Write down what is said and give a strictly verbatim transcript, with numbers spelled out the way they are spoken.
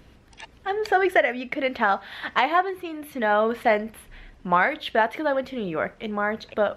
I'm so excited. If you couldn't tell, I haven't seen snow since March, but that's because I went to New York in March. But